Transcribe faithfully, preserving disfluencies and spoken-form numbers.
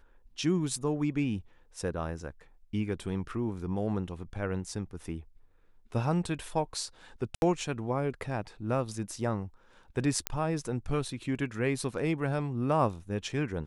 "Jews though we be," said Isaac, eager to improve the moment of apparent sympathy. "The hunted fox, the tortured wild cat, loves its young. The despised and persecuted race of Abraham love their children.